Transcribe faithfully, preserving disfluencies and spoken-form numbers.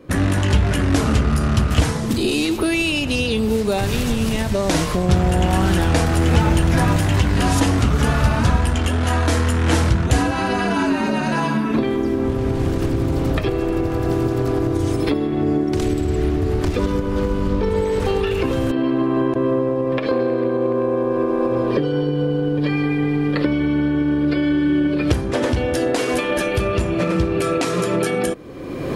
Deep breathing, bugalinha bocona.